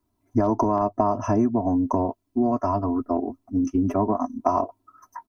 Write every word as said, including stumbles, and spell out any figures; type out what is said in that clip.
有個亞伯喺旺角窩打老道唔見咗個銀包